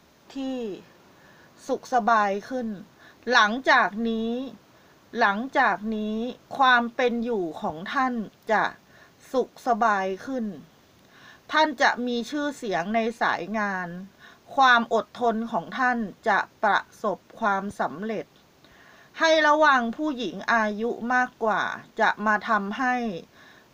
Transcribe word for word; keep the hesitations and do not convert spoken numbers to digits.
ที่สุขสบายขึ้นหลังจากนี้หลังจากนี้ความเป็นอยู่ของท่านจะสุขสบายขึ้นท่านจะมีชื่อเสียงในสายงานความอดทนของท่านจะประสบความสำเร็จให้ระวังผู้หญิงอายุมากกว่าจะมาทำให้